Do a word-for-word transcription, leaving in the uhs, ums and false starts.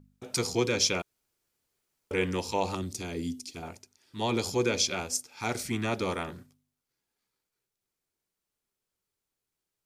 حتی خودش است. نخا هم تایید کرد. مال خودش است. حرفی ندارم.